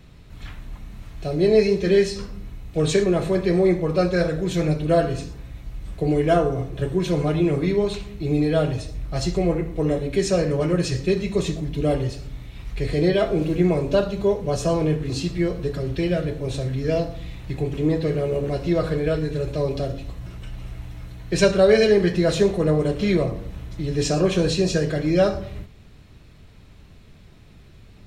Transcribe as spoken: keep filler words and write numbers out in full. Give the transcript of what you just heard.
También es de interés por ser una fuente muy importante de recursos naturales, como el agua, recursos marinos vivos y minerales, así como por la riqueza de los valores estéticos y culturales, que genera un turismo antártico basado en el principio de cautela, responsabilidad y cumplimiento de la normativa general del Tratado Antártico. Es a través de la investigación colaborativa y el desarrollo de ciencia de calidad